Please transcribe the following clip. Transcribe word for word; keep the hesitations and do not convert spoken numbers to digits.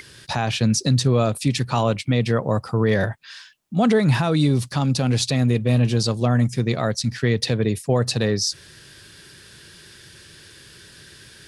passions into a future college major or career. I'm wondering how you've come to understand the advantages of learning through the arts and creativity for today's